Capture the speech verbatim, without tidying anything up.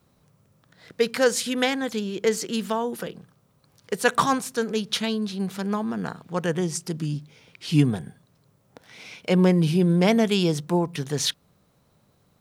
Because humanity is evolving. It's a constantly changing phenomena, what it is to be human. And when humanity is brought to this